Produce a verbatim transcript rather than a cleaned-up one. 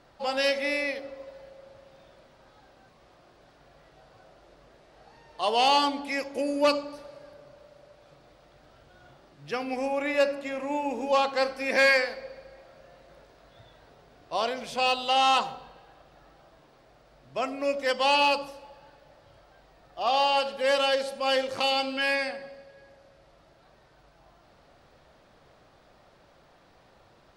बनेगी, अवाम की कुव्वत जमहूरियत की रूह हुआ करती है और इंशाअल्लाह बनने के बाद आज डेरा इस्माइल खान में